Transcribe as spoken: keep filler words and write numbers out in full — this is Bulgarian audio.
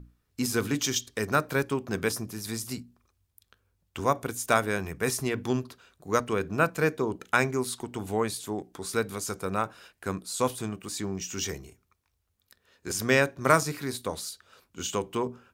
и завличащ една трета от небесните звезди. Това представя небесния бунт, когато една трета от ангелското войнство последва Сатана към собственото си унищожение. Змеят мрази Христос, защото